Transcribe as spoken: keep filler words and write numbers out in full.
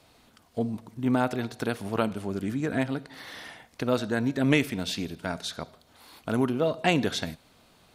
om die maatregelen te treffen voor ruimte voor de rivier eigenlijk, terwijl ze daar niet aan meefinancieren, het waterschap. Maar dan moet het wel eindig zijn.